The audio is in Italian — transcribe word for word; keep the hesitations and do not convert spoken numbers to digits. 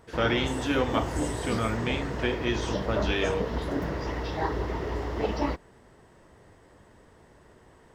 faringeo ma funzionalmente esofageo.